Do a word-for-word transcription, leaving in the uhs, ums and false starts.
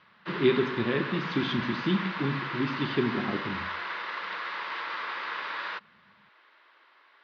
eher das Verhältnis zwischen Physik und christlichem Glauben.